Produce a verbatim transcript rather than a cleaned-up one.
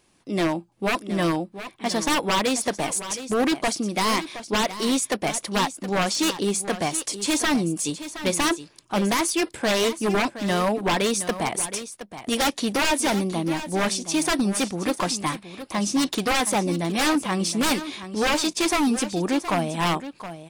no, what, no 하셔서 what is the best, 모를 것입니다. what is the best, what, 무엇이 is the best, 최선인지. 그래서 unless you pray, you won't know what is the best. 네가 기도하지 않는다면 무엇이 최선인지 모를 것이다. 당신이 기도하지 않는다면 당신은 무엇이 최선인지 모를 거예요.